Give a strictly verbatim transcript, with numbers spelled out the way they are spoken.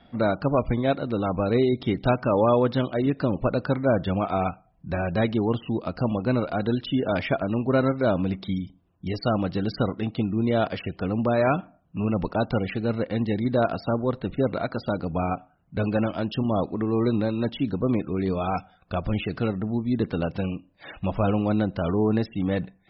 da kafafen yada da labarai ke takawa wajen ayyukan faɗakar da jama'a da dagewarsu akan maganar adalci a sha'anin gudanar da mulki ya sa Majalisar Ɗinkin Duniya a shekarun baya nuna buƙatar shigar da 'yan jarida a sabuwar tafiyar da aka sa gaba don ganin an cimma ƙudurorin nan na ci gaba mai ɗorewa kafin shekarar dubu biyu da talatin. Mafarin wannan taro na C I M E D